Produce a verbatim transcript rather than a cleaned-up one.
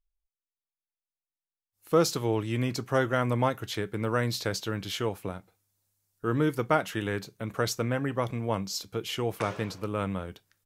First of all, you need to program the microchip in the range tester into SureFlap. Remove the battery lid and press the memory button once to put SureFlap into the Learn mode.